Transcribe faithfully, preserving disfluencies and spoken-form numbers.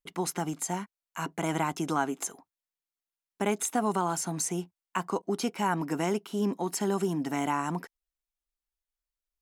postaviť sa a prevrátiť lavicu. Predstavovala som si, ako utekám k veľkým oceľovým dverám,